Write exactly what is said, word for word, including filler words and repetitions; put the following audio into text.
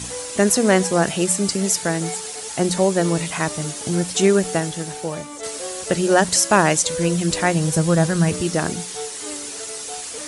Then Sir Launcelot hastened to his friends, and told them what had happened, and withdrew with them to the forest. But he left spies to bring him tidings of whatever might be done.